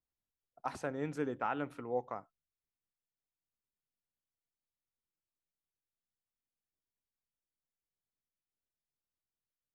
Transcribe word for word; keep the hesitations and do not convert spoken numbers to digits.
احسن ينزل يتعلم في الواقع.